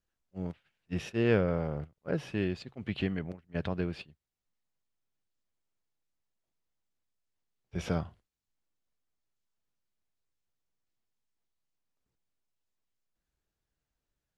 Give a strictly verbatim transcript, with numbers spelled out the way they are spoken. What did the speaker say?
On- Et c'est euh, ouais, c'est c'est compliqué, mais bon, je m'y attendais aussi. C'est ça.